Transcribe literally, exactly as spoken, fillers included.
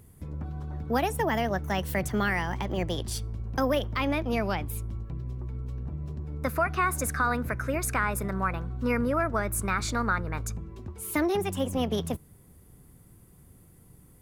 What does the weather look like for tomorrow at Muir Beach? Oh wait, I meant Muir Woods. The forecast is calling for clear skies in the morning near Muir Woods National Monument. Sometimes it takes me a beat to